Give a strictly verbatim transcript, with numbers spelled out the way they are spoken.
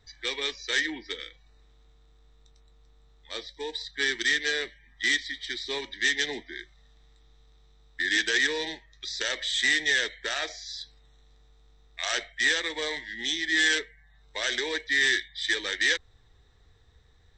Союза. Московское время десять часов две минуты. Передаем сообщение ТАСС о первом в мире полете человека